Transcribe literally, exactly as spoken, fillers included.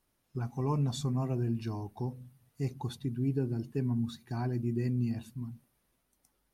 La colonna sonora del gioco è costituita dal tema musicale di Danny Elfman.